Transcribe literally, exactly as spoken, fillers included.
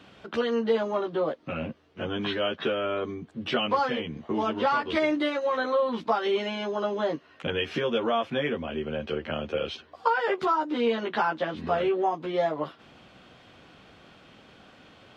Clinton didn't want to do it. All right. And then you got um, John well, McCain. Who well, John McCain didn't want to lose, but he didn't want to win. And they feel that Ralph Nader might even enter the contest. Oh, he'll probably be in the contest, but right. he won't be ever.